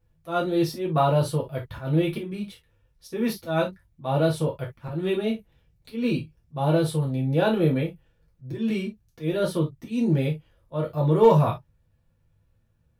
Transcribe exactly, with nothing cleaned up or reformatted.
सतानवे से बारह सौ अट्ठानवे के बीच, सिविस्तान बारह सौ अट्ठानवे में, किली बारह सौ निन्यानवे में, दिल्ली तेरह सौ तीन में और अमरोहा